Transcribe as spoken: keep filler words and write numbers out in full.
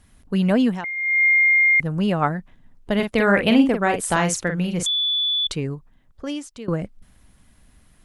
We know you have than we are, but if there are any the right size for me to to, please do it.